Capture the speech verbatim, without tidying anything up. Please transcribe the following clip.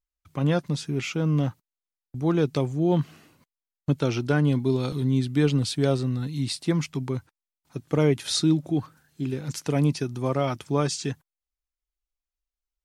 понятно совершенно. Более того, это ожидание было неизбежно связано и с тем, чтобы отправить в ссылку или отстранить от двора, от власти